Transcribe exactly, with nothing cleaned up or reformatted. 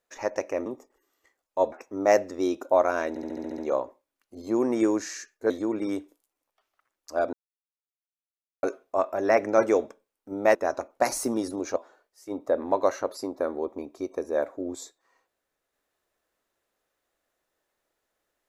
heteken a medvék aránya. Június, júli a legnagyobb, tehát a pessimizmusa szinten, magasabb szinten volt, mint kétezer-húsz.